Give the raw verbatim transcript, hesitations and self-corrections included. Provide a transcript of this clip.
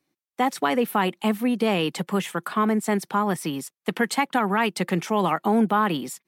That's why they fight every day to push for common-sense policies that protect our right to control our own bodies